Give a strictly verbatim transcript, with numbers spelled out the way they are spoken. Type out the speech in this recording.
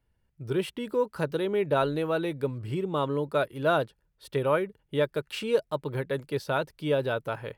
दृष्टि को खतरे में डालने वाले गंभीर मामलों का इलाज स्टेरॉयड या कक्षीय अपघटन के साथ किया जाता है।